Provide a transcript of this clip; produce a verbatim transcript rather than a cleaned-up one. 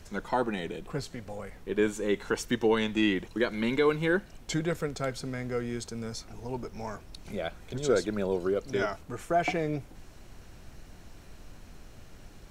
And they're carbonated. Crispy boy. It is a crispy boy indeed. We got mango in here. Two different types of mango used in this. A little bit more. Yeah. Can it's you just, uh, give me a little re-up too? Yeah. Refreshing.